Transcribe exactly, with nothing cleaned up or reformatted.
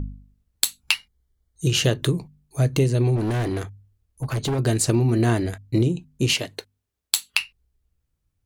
ishatu watezamu omunaana okakibaganisamu omunaana ni ishatu.